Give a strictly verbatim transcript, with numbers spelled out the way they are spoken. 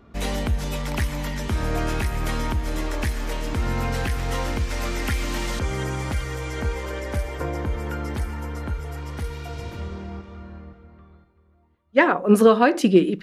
Ja, unsere heutige